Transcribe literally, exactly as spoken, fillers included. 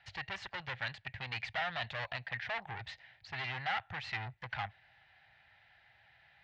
statistical difference between the experimental and control groups, so they do not pursue the comp.